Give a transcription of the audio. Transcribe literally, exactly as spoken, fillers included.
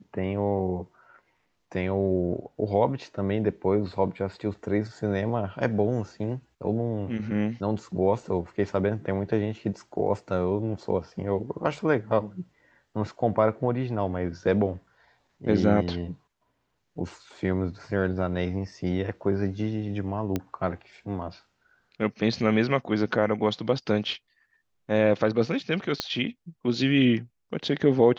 Tem o, tem o, o Hobbit também, depois. Os Hobbit eu assisti os três no cinema. É bom, assim. Eu não, uhum. não desgosto. Eu fiquei sabendo que tem muita gente que desgosta. Eu não sou assim. Eu, eu acho legal. Não se compara com o original, mas é bom. Exato. E os filmes do Senhor dos Anéis em si é coisa de, de maluco, cara. Que filmaço. Eu penso na mesma coisa, cara. Eu gosto bastante. É, faz bastante tempo que eu assisti. Inclusive, pode ser que eu volte